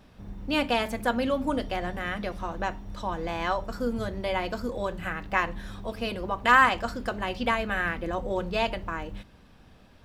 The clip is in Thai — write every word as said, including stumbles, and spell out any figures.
เนี่ยแกฉันจะไม่ร่วมหุ้นกับแกแล้วนะเดี๋ยวขอแบบถอนแล้วก็คือเงินใดๆก็คือโอนหารกันโอเคหนูก็บอกได้ก็คือกำไรที่ได้มาเดี๋ยวเราโอนแยกกันไป